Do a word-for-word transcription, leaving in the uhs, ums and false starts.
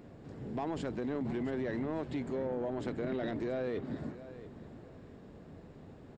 vamos a tener un primer diagnóstico, vamos a tener la cantidad de